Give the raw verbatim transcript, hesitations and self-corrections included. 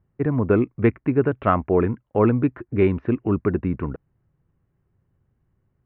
ആയിരം മുതൽ വ്യക്തിഗത ട്രാംപോളിൻ ഒളിമ്പിക് ഗെയിംസിൽ ഉൾപ്പെടുത്തിയിട്ടുണ്ട്.